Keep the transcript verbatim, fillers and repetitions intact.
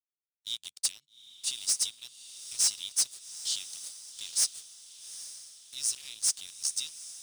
египтян, филистимлян, ассирийцев, хеттов, персов. Израильский раздел